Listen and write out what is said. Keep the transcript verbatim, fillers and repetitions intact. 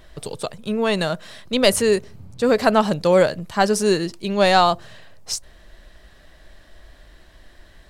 左转，因为呢你每次就会看到很多人他就是因为要